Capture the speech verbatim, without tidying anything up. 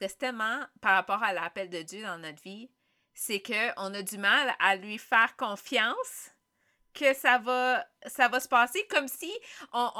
testament par rapport à l'appel de Dieu dans notre vie, c'est qu'on a du mal à lui faire confiance que ça va, ça va se passer comme si on,